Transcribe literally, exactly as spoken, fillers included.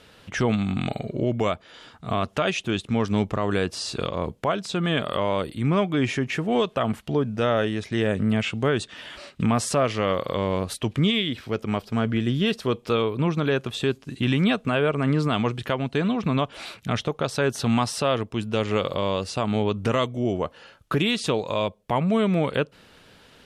Причем оба тач, то есть можно управлять пальцами и много еще чего, там вплоть до, если я не ошибаюсь, массажа ступней в этом автомобиле есть. Вот нужно ли это все это или нет, наверное, не знаю, может быть, кому-то и нужно, но что касается массажа, пусть даже самого дорогого кресел, по-моему, это